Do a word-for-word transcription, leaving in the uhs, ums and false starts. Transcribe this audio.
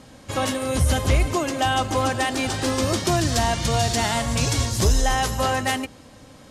गुलाब रानी तू गुलाब रानी गुलाब रानी